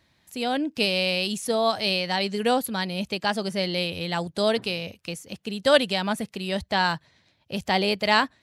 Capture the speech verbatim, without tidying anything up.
que hizo eh, David Grossman, en este caso, que es el, el autor, que, que es escritor y que además escribió esta, esta letra,